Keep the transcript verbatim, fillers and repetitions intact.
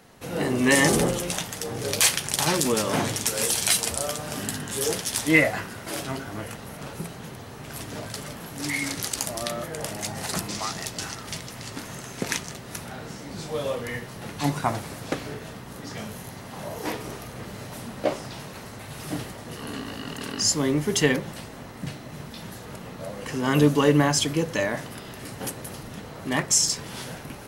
And then I will. Yeah. Okay. These are all mine. This is Will over here. I'm coming. He's coming. Swing for two. Kazandu Blade Master get there. Next.